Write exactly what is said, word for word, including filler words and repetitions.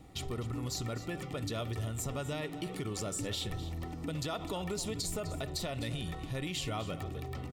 ਪੁਰਬ ਨੂੰ ਸਮਰਪਿਤ ਪੰਜਾਬ ਵਿਧਾਨ ਸਭਾ ਦਾ ਇੱਕ ਰੋਜ਼ਾ ਸੈਸ਼ਨ। ਪੰਜਾਬ ਕਾਂਗਰਸ ਵਿੱਚ ਸਭ ਅੱਛਾ ਨਹੀਂ, ਹਰੀਸ਼ ਰਾਵਤ।